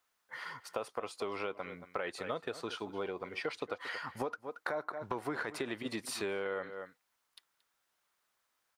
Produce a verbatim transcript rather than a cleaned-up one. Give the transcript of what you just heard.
Стас просто уже там про эти ноты, я слышал, говорил там еще что-то. Вот, вот как бы вы хотели видеть